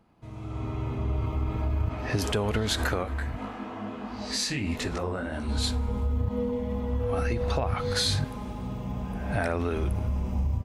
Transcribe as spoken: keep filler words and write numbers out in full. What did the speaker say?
His daughter's cook. See to the linens while he plucks at a lute.